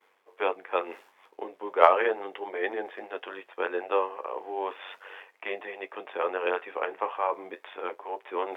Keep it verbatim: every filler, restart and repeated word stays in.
werden kann. Und Bulgarien und Rumänien sind natürlich zwei Länder, wo es Gentechnikkonzerne relativ einfach haben, mit Korruption